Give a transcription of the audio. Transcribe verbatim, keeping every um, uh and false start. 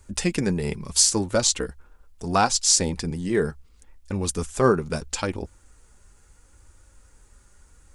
had taken the name of Sylvester, the last saint in the year, and was the third of that title.